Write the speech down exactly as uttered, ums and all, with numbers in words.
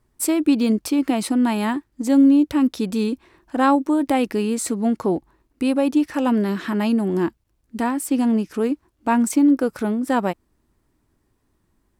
मोनसे बिदिन्थि गायसननाया जोंनि थांखि दि रावबो दायगैयै सुबुंखौ बेबायदि खालामनो हानाय नङा, दा सिगांनिख्रुइ बांसिन गोख्रों जाबाय।